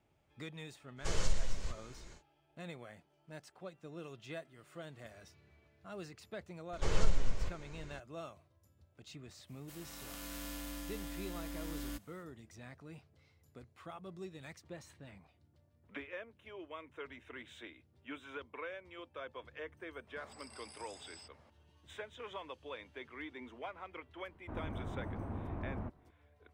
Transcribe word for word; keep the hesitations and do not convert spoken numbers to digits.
Good news for Mary, I suppose. Anyway, that's quite the little jet your friend has. I was expecting a lot of turbulence coming in that low, but she was smooth as silk. Didn't feel like I was a bird exactly, but probably the next best thing. The M Q one thirty-three C uses a brand new type of active adjustment control system. Sensors on the plane take readings one hundred twenty times a second, and